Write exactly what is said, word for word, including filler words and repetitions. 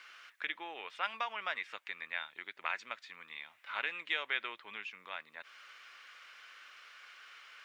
그리고 쌍방울만 있었겠느냐? 이게 또 마지막 질문이에요. 다른 기업에도 돈을 준 거 아니냐?